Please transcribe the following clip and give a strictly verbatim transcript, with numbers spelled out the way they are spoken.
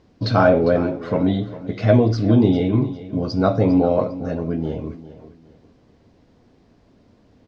time when, for me, a camel's whinnying was nothing more than whinnying.